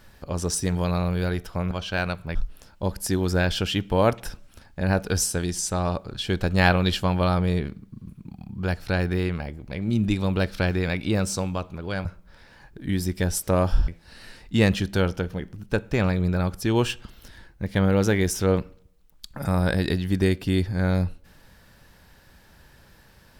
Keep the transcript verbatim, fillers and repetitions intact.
az a színvonal, amivel itthon vasárnap meg akciózásos ipart. Hát össze-vissza, sőt, hát nyáron is van valami Black Friday, meg, meg mindig van Black Friday, meg ilyen szombat, meg olyan űzik ezt a ilyen csütörtök, meg, tehát tényleg minden akciós. Nekem erről az egészről egy, egy vidéki